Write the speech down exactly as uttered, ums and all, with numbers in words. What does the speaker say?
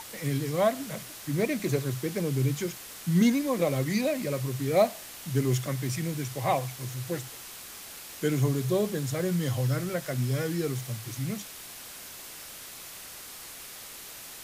elevar, primero en que se respeten los derechos mínimos a la vida y a la propiedad de los campesinos despojados, por supuesto, pero sobre todo pensar en mejorar la calidad de vida de los campesinos